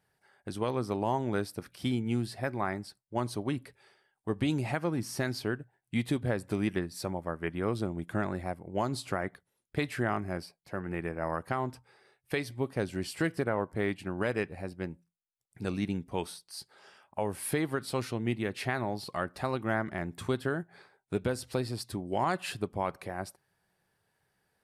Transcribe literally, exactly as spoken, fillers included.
as well as a long list of key news headlines once a week. We're being heavily censored. YouTube has deleted some of our videos, and we currently have one strike. Patreon has terminated our account. Facebook has restricted our page, and Reddit has been deleting posts. Our favorite social media channels are Telegram and Twitter. The best places to watch the podcast